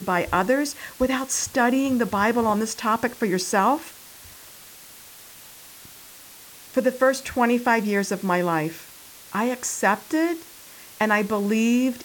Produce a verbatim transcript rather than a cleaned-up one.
by others without studying the Bible on this topic for yourself? For the first twenty-five years of my life, I accepted and I believed